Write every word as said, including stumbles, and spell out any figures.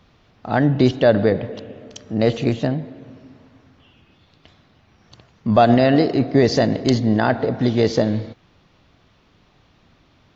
undisturbed. Next question. Bernoulli equation is not application.